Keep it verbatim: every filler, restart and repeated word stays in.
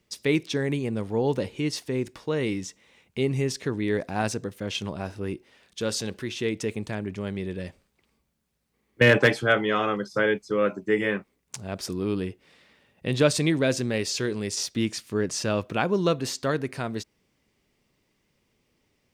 his faith journey and the role that his faith plays in his career as a professional athlete. Justin, appreciate taking time to join me today. Man, thanks for having me on. I'm excited to uh, to dig in. Absolutely. And Justin, your resume certainly speaks for itself, but I would love to start the conversation